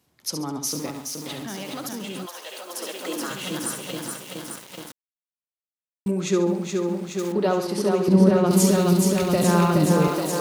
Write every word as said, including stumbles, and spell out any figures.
co má na sobě. A jak moc můžeš Můžu, můžu, můžu, události jsou jednou relací, která